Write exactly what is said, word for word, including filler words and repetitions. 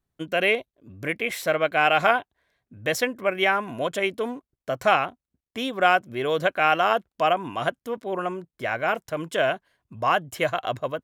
अनन्तरे ब्रिटिश्सर्वकारः बेसन्ट्वर्यां मोचयितुं तथा तीव्रात् विरोधकालात् परं महत्त्वपूर्णं त्यागार्थं च बाध्यः अभवत्।